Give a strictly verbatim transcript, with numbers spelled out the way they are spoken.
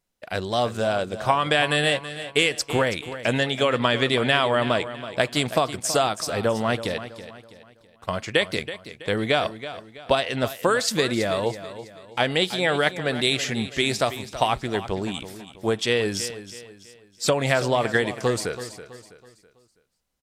I love the, the combat in it. It's great. And then you go to my video now where I'm like, that game fucking sucks. I don't like it. Contradicting. There we go. But in the first video, I'm making a recommendation based off of popular belief, which is Sony has a lot of great exclusives.